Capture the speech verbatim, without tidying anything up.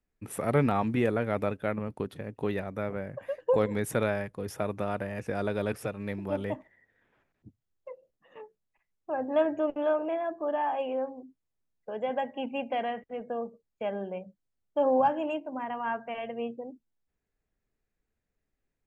सारे नाम भी अलग, आधार कार्ड में कुछ है, कोई यादव है, कोई मिश्रा है, कोई सरदार है, ऐसे अलग अलग सरनेम वाले। मतलब तुम लोग ने ना पूरा एकदम सोचा था किसी तरह से तो चल दे। तो हुआ कि नहीं तुम्हारा वहां पे एडमिशन?